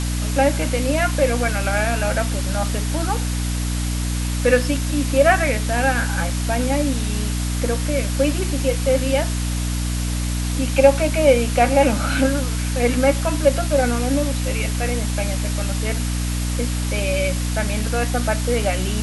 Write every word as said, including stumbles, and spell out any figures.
clases que tenía, pero bueno, a la hora, a la hora pues no se pudo. Pero sí quisiera regresar a, a España y creo que fue diecisiete días y creo que hay que dedicarle a lo mejor el mes completo, pero no me gustaría estar en España, o sea, conocer este también toda esta parte de Galicia